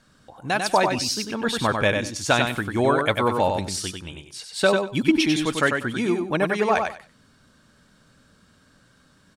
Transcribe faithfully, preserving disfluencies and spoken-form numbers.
And that's, that's why, why the Sleep Number Smart Bed is designed for your ever-evolving sleep needs. So you can choose what's right for you whenever you like.